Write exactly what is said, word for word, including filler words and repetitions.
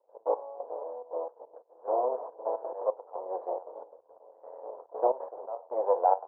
Those should not be the last